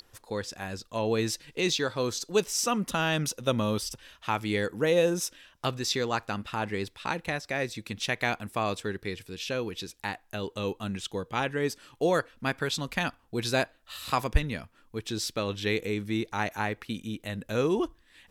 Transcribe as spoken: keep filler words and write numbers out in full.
Of course, as always, is your host with sometimes the most, Javier Reyes of this here Locked On Padres podcast. Guys, you can check out and follow the Twitter page for the show, which is at LO underscore Padres, or my personal account, which is at Javapino, which is spelled J A V I I P E N O.